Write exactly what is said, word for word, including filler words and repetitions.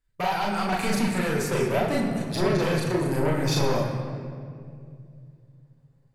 But I, I can't speak for the other state, but I think Georgia has proven they're willing to show up.